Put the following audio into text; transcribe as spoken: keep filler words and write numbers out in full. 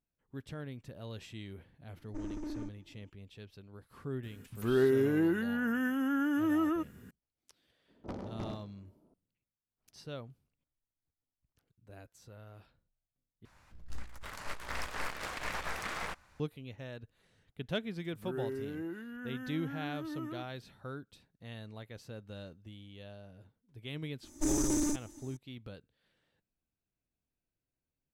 returning to L S U after winning so many championships and recruiting for so long. Um, so that's uh, yeah. Looking ahead. Kentucky's a good football team. They do have some guys hurt, and like I said, the the uh, the game against Florida was kind of fluky, but